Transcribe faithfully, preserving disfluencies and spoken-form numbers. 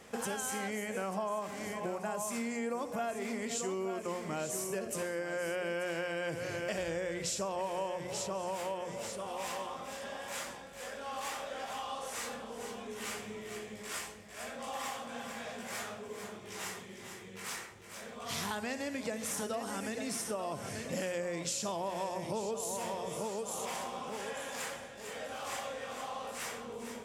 سینه ها منصیر و پریشون و مستته ای شاه شاه همه نمیگن این صدا همه نیستا ای شاه